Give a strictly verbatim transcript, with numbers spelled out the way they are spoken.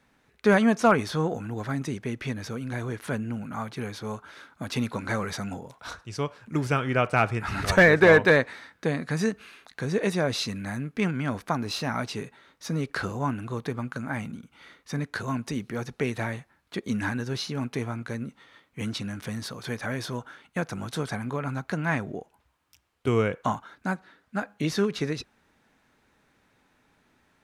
对啊，因为照理说，我们如果发现自己被骗的时候，应该会愤怒，然后接着说：“啊，请你滚开我的生活。”你说路上遇到诈骗集团，对对对对，可是可是 H L 显然并没有放得下，而且甚至渴望能够对方更爱你，甚至渴望自己不要是备胎，就隐含的都希望对方跟原情人分手，所以才会说要怎么做才能够让他更爱我。对哦，那那于是其实。